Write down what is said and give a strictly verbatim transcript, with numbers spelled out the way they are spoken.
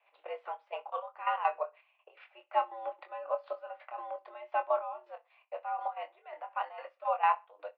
de pressão sem colocar água. E fica muito mais gostoso, ela fica muito mais saborosa. Eu tava morrendo de medo da panela estourar tudo aqui.